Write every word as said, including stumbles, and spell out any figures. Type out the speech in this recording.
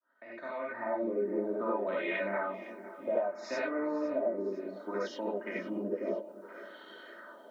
I can't hide it in the doorway announced that several languages were spoken in the film.